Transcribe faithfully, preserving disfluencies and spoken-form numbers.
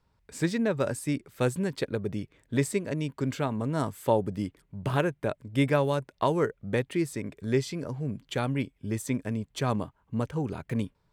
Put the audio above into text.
ꯁꯤꯖꯤꯟꯅꯕ ꯑꯁꯤ ꯐꯖꯅ ꯆꯠꯂꯕꯗꯤ ꯂꯤꯁꯤꯡ ꯑꯅꯤ ꯀꯨꯟꯊ꯭ꯔꯥꯃꯉꯥ ꯐꯥꯎꯕꯗꯤ ꯚꯥꯔꯠꯇ ꯒꯤꯒꯥꯋꯥꯠ ꯑꯋꯥꯔ ꯕꯦꯇ꯭ꯔꯤꯁꯤꯡ ꯂꯤꯁꯤꯡ ꯑꯍꯨꯝ ꯆꯥꯝꯃ꯭ꯔꯤ ꯂꯤꯁꯤꯡ ꯑꯅꯤ ꯆꯥꯝꯃ ꯃꯊꯧ ꯂꯥꯛꯀꯅꯤ꯫